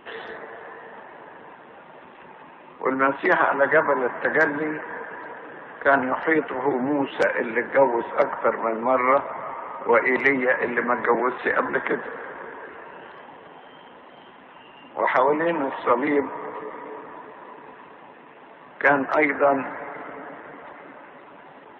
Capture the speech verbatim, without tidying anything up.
والمسيح على جبل التجلي كان يحيطه موسى اللي اتجوز اكثر من مرة وإيليا اللي ما اتجوزش قبل كده، وحوالين الصليب كان ايضا